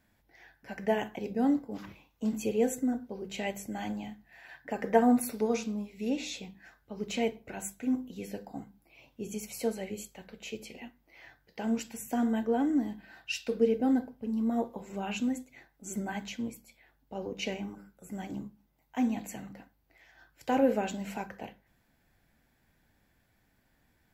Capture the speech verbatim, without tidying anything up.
Когда ребенку интересно получать знания, когда он сложные вещи получает простым языком. И здесь все зависит от учителя. Потому что самое главное, чтобы ребенок понимал важность, значимость получаемых знаний, а не оценка. Второй важный фактор